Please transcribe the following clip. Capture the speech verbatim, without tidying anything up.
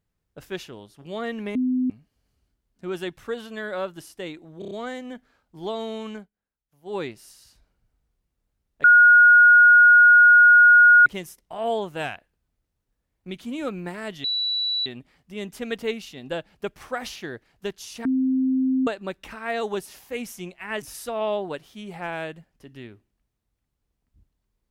officials, one man who was a prisoner of the state, one lone voice against all of that. I mean, can you imagine the intimidation, the, the pressure, the challenge what Micaiah was facing as Saul, what he had to do?